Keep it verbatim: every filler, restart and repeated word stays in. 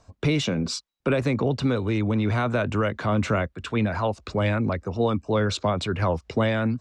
patients. But I think ultimately, when you have that direct contract between a health plan, like the whole employer-sponsored health plan,